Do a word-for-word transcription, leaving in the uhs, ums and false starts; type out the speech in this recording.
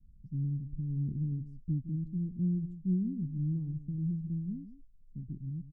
It's not a polite way of speaking to an old tree with moss on his boughs, said the Elf.